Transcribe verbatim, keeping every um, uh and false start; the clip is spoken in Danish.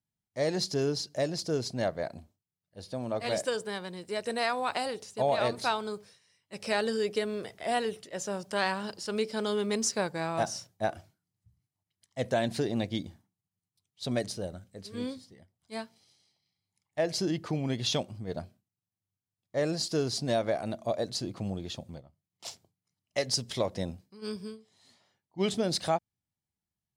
alle steds, alle steds nærværende. Altså, det må nok alle steds nærværende. Ja, den er overalt. Den overalt. bliver omfavnet af kærlighed igennem alt, altså, der er, som ikke har noget med mennesker at gøre ja, også. Ja, at der er en fed energi, som altid er der, altid mm. eksisterer. Ja. Altid i kommunikation med dig. Alle steds nærværende og altid i kommunikation med dig. Altid plugged in. Mm-hmm. Guldsmedens kraft.